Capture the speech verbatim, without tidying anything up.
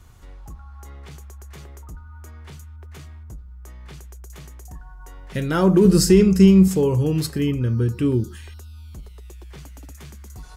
And now do the same thing for home screen number two.